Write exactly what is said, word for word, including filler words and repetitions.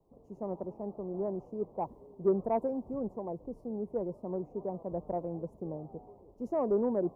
Ci sono trecento milioni circa di entrate in più, insomma, il che significa che siamo riusciti anche ad attrarre investimenti. Ci sono dei numeri